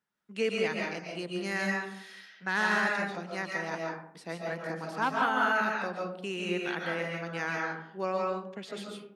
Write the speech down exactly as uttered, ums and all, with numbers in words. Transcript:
game ya, end game-nya. Nah, contohnya kayak misalnya Grand sama-sama atau mungkin ada yang namanya World versus